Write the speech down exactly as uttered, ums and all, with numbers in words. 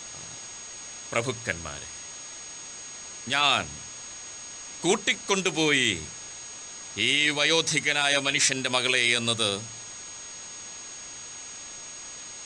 പ്രഭുക്കന്മാരെ, ഞാൻ കൂട്ടിക്കൊണ്ടുപോയി ഈ വയോധികനായ മനുഷ്യൻ്റെ മകളെ എന്നത്